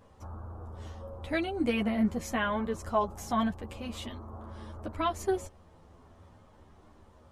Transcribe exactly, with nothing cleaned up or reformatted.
Turning data into sound is called sonification. The process